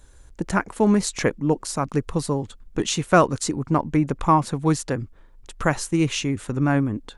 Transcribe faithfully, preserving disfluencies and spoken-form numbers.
The tactful Miss Tripp looked sadly puzzled, but she felt that it would not be the part of wisdom to press the issue for the moment.